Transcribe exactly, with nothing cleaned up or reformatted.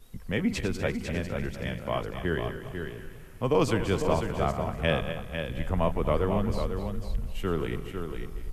Maybe just I can't understand Father, period. period. Well, those are just off the top of my head. Did you come up with other ones? Surely, surely.